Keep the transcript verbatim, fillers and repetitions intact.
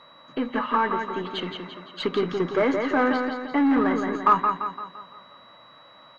If the hardest teacher, she gives the test first and the lesson after.